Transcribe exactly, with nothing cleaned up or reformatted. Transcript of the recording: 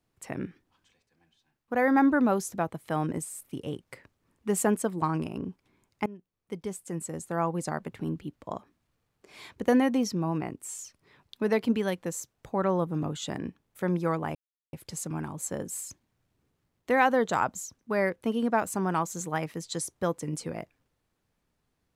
Tim. What I remember most about the film is the ache, the sense of longing, and the distances there always are between people. But then there are these moments where there can be like this portal of emotion from your life to someone else's. There are other jobs where thinking about someone else's life is just built into it.